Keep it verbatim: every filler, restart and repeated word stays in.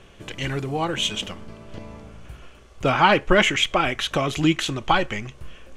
to enter the water system. The high pressure spikes cause leaks in the piping,